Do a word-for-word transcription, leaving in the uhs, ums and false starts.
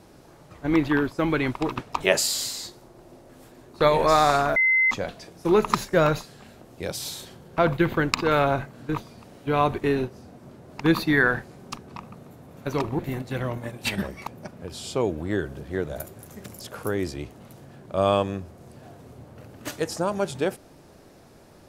That means you're somebody important. Yes. So, yes. uh... checked. So let's discuss... Yes. How different uh, this job is this year as a European general manager. Oh my, it's so weird to hear that. It's crazy. Um, it's not much different.